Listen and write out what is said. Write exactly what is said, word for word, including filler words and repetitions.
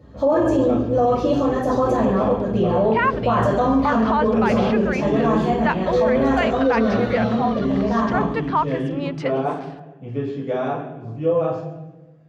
เพราะว่าจริงเราพี่เขาน่าจะเข้าใจนะปกติแล้วกว่าจะต้องทำน้ำรุมใช้เวลาแค่ไหนเขาไม่น่าจะต้องลงน้ำเป็นไม่ได้ Streptococcus mutant. Investigar violas